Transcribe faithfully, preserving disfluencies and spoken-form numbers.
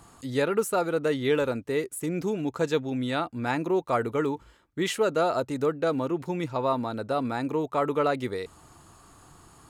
ಎರಡು ಸಾವಿರದ ಏಳರಂತೆ, ಸಿಂಧೂ ಮುಖಜಭೂಮಿಯ ಮ್ಯಾಂಗ್ರೋವ್ ಕಾಡುಗಳು ವಿಶ್ವದ ಅತಿದೊಡ್ಡ ಮರುಭೂಮಿ ಹವಾಮಾನದ ಮ್ಯಾಂಗ್ರೋವ್ ಕಾಡುಗಳಾಗಿವೆ.